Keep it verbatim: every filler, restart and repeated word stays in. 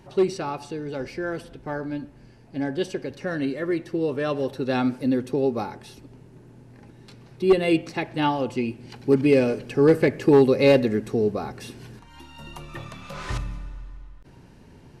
police officers, our sheriff's department, and our district attorney every tool available to them in their toolbox. D N A technology would be a terrific tool to add to their toolbox.